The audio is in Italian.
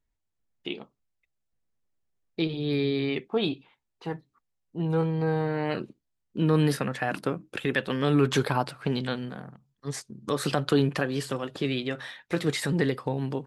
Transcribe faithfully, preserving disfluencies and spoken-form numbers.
Figo. E poi, cioè, non, eh, non ne sono certo, perché ripeto, non l'ho giocato, quindi non, non s- ho soltanto intravisto qualche video, però tipo ci sono delle combo